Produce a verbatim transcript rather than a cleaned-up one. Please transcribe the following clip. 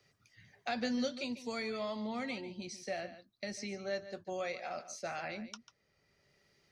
I've been looking for you all morning, he said, as he led the boy outside.